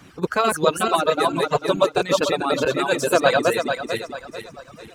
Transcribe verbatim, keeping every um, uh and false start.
Abkhaz ವರ್ಣಮಾಲೆಯನ್ನು ಹತ್ತೊಂಬತ್ತನೇ ಶತಮಾನದಲ್ಲಿ ರಚಿಸಲಾಗಿದೆ.